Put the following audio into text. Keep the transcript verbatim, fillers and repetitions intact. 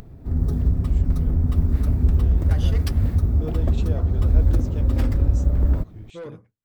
Ya şey böyle şey yapıyorlar. Herkes kendi kendine bakıyor işte. Doğru.